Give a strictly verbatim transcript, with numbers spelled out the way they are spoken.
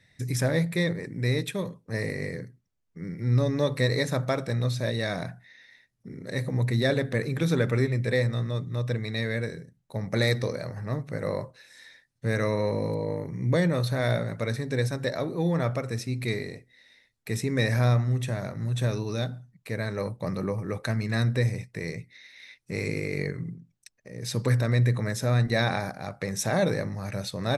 Y sabes que, de hecho, eh, no, no, que esa parte no se haya, es como que ya le, per- incluso le perdí el interés, ¿no? No, no terminé de ver completo, digamos, ¿no? Pero, pero, bueno, o sea, me pareció interesante. Ah, hubo una parte sí que, que sí me dejaba mucha, mucha duda, que eran los, cuando los, los caminantes, este, eh, eh, supuestamente comenzaban ya a, a pensar, digamos, a razonar